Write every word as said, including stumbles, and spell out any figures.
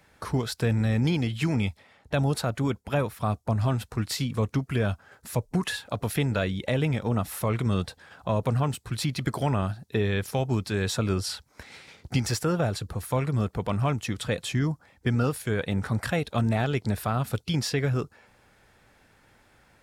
Kurs, den niende juni, der modtager du et brev fra Bornholms politi, hvor du bliver forbudt at befinde dig i Allinge under folkemødet. Og Bornholms politi, de begrunder øh, forbuddet øh, således. Din tilstedeværelse på folkemødet på Bornholm tyve treogtyve vil medføre en konkret og nærliggende fare for din sikkerhed,